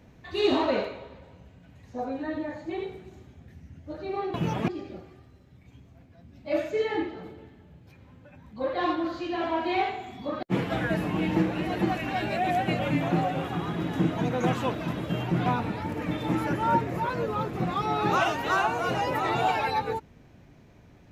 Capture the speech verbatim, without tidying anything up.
কি হবে সাবিনা ইয়াসমিন প্রতিমন্ত্রী এক্সিলেন্ট গোটা মুর্শিদাবাদে গোটা দর্শক